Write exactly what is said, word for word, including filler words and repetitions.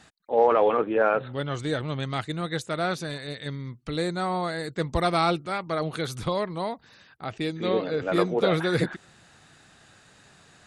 Hola, buenos días. Buenos días. Bueno, me imagino que estarás en, en plena temporada alta para un gestor, ¿no? Haciendo sí, cientos locura. de...